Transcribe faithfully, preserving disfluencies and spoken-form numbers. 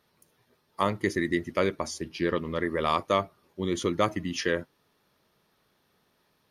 Anche se l'identità del passeggero non è rivelata, uno dei soldati dice.